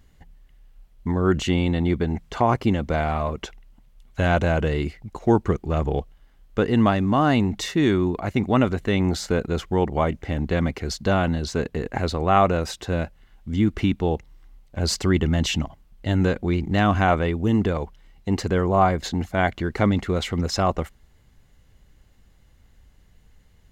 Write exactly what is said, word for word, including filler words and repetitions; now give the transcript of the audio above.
merging, and you've been talking about that at a corporate level. But in my mind, too, I think one of the things that this worldwide pandemic has done is that it has allowed us to view people as three-dimensional, and that we now have a window into their lives. In fact, you're coming to us from the south of